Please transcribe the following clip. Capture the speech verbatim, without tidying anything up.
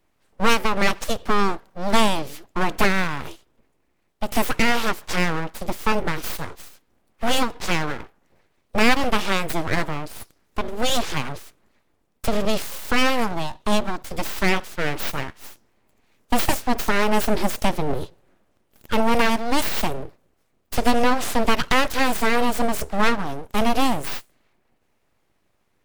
whether my people live or die, because I have power to defend myself, real power, not in the hands of others, but we have, to be finally able to decide for ourselves. This is what Zionism has given me. And when I listen to the notion that anti-Zionism is growing, and it is,